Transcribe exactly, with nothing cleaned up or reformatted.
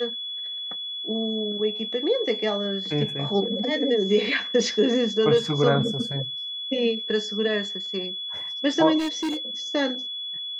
o equipamento, aquelas sim, tipo rolandas e aquelas coisas todas. Para segurança, sim. Sim, para segurança, sim. Mas também oh. deve ser interessante.